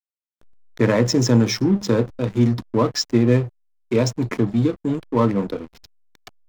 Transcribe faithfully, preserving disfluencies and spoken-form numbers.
Bereits in seiner Schulzeit erhielt Borgstede ersten Klavier- und Orgelunterricht.